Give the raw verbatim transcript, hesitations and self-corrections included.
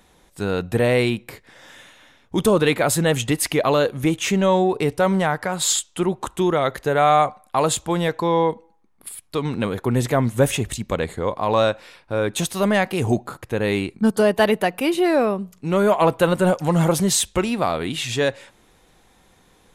Drake. U toho Drakea asi ne vždycky, ale většinou je tam nějaká struktura, která alespoň jako v tom, nebo jako neříkám ve všech případech, jo, ale často tam je nějaký hook, který... No to je tady taky, že jo? No jo, ale tenhle ten, on hrozně splývá, víš, že